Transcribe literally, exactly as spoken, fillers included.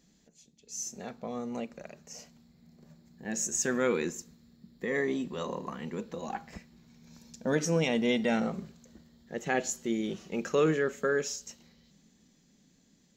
That should just snap on like that. As the servo is very well aligned with the lock. Originally I did um, attach the enclosure first,